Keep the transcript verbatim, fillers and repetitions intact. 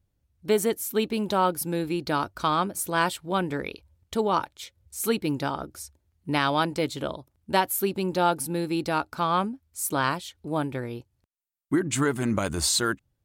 Visit sleepingdogsmovie.com slash Wondery to watch Sleeping Dogs, now on digital. That's sleepingdogsmovie.com slash Wondery. We're driven by the search